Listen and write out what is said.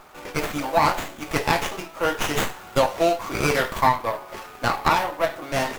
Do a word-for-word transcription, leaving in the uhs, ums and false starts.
if you want, you can actually purchase the whole creator combo. Now, I recommend